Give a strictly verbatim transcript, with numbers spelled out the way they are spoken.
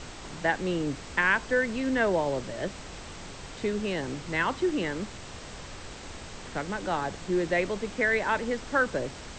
That means after you know all of this, to him, now to him, talking about God, who is able to carry out his purpose